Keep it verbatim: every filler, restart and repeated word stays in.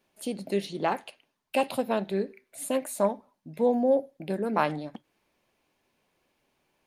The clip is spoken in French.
Aristide de Gilac, quatre-vingt-deux, cinq cents Beaumont-de-Lomagne